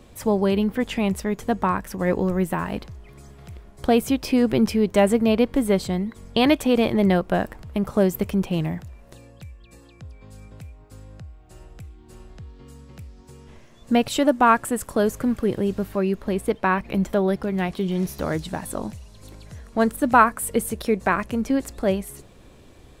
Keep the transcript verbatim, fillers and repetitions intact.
while waiting for transfer to the box where it will reside. Place your tube into a designated position, annotate it in the notebook, and close the container. Make sure the box is closed completely before you place it back into the liquid nitrogen storage vessel. Once the box is secured back into its place,